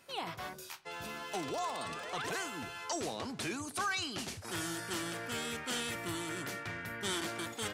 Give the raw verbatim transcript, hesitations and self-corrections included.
Yeah. A one, a two, a one, two, three.